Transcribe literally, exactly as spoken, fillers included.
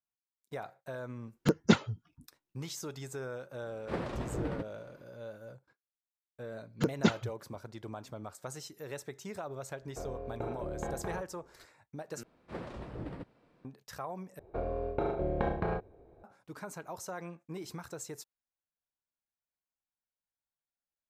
ja, ähm, nicht so diese, äh, diese äh, äh, Männer-Jokes machen, die du manchmal machst. Was ich respektiere, aber was halt nicht so mein Humor ist. Das wäre halt so, das Traum. Äh, du kannst halt auch sagen, nee, ich mach das jetzt